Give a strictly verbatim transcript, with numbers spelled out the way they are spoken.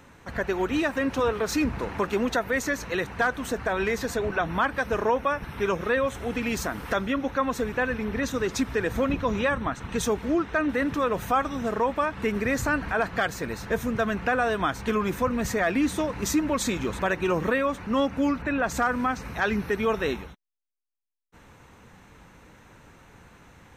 Las categorías dentro del recinto, porque muchas veces el estatus se establece según las marcas de ropa que los reos utilizan. También buscamos evitar el ingreso de chips telefónicos y armas que se ocultan dentro de los fardos de ropa que ingresan a las cárceles. Es fundamental además que el uniforme sea liso y sin bolsillos para que los reos no oculten las armas al interior de ellos.